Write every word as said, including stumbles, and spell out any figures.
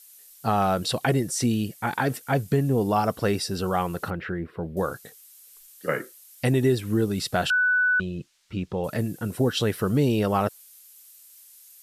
Um, so I didn't see, I, I've, I've been to a lot of places around the country for work. Right. And it is really special to meet people. And unfortunately for me, a lot of